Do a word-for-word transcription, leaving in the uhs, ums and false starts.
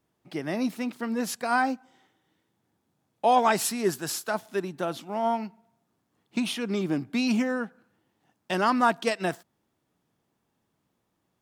get anything from this guy. All I see is the stuff that he does wrong. He shouldn't even be here, and I'm not getting a